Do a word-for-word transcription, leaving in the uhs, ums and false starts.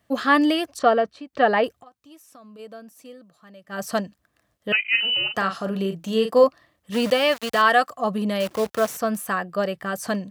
उहाँले चलचित्रलाई अति संवेदनशील भनेका छन् र निर्माताहरूले दिएको हृदयविदारक अभिनयको प्रशंसा गरेका छन्।